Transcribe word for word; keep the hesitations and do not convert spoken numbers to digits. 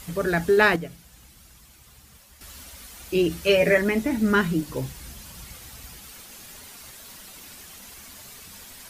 por la playa. Y eh, realmente es mágico.